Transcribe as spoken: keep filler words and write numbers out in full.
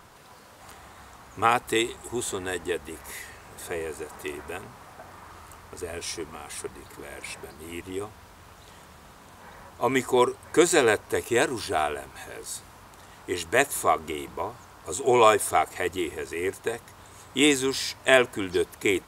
Máté huszonegyedik fejezetében, az első-második versben írja: amikor közeledtek Jeruzsálemhez és Betfagéba, az olajfák hegyéhez értek, Jézus elküldött két